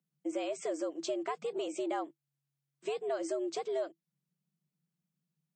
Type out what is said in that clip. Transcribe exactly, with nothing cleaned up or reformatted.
Dễ sử dụng trên các thiết bị di động. Viết nội dung chất lượng.